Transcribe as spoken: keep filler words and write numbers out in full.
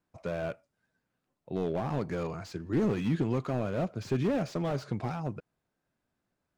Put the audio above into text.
that a little while ago. And I said, really? You can look all that up? I said, yeah, somebody's compiled that.